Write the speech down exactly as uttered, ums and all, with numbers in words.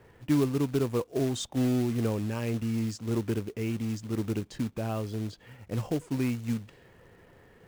do a little bit of an old school, you know, nineties, little bit of eighties, little bit of two thousands, and hopefully you